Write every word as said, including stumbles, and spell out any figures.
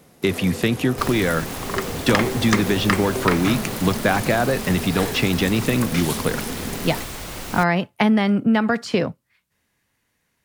If you think you're clear, don't do the vision board for a week, look back at it, and if you don't change anything, you were clear. Yeah. All right. And then number two,